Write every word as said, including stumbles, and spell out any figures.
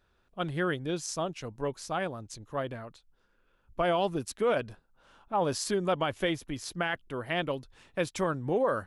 On hearing this, Sancho broke silence and cried out, "By all that's good, I'll as soon let my face be smacked or handled as turn Moor."